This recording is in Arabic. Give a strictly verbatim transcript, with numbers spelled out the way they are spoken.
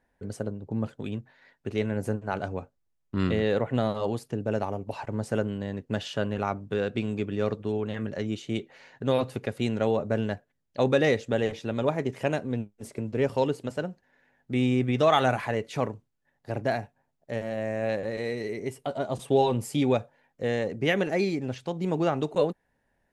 مثلا نكون مخنوقين، بتلاقينا نزلنا على القهوة. امم. إيه، رحنا وسط البلد على البحر مثلا، نتمشى، نلعب بينج، بلياردو، نعمل أي شيء، نقعد في كافيه نروق بالنا. أو بلاش بلاش لما الواحد يتخنق من اسكندرية خالص مثلا، بي بيدور على رحلات شرم، غردقة، آه، إس- أسوان، سيوة. آه، بيعمل أي النشاطات دي موجودة عندكم؟ أو